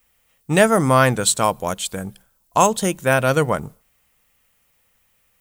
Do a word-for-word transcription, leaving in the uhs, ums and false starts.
Never mind the stopwatch then. I'll take that other one.